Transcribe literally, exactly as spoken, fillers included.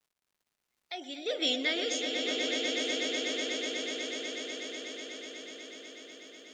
Agellid yenna-as: